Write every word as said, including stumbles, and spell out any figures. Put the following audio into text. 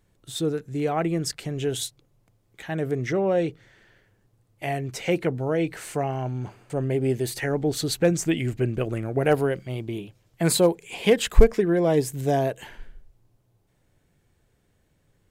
so that the audience can just kind of enjoy and take a break from from maybe this terrible suspense that you've been building or whatever it may be. And so Hitch quickly realized that